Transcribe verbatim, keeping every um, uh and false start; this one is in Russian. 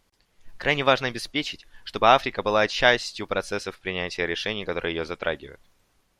Крайне важно обеспечить, чтобы Африка была частью процессов принятия решений, которые ее затрагивают.